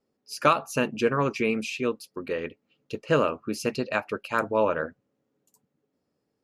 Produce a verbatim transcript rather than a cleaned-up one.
Scott sent General James Shields' brigade to Pillow, who sent it after Cadwalader.